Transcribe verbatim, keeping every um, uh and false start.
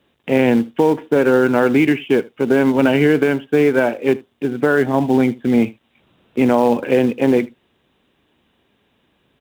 and folks that are in our leadership. For them, when I hear them say that, it is very humbling to me, you know, and, and it